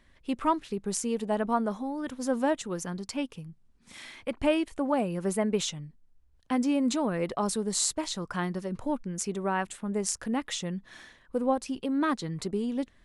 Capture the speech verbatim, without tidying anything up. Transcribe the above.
He promptly perceived that upon the whole it was a virtuous undertaking. It paved the way of his ambition, and he enjoyed also the special kind of importance he derived from this connection with what he imagined to be lit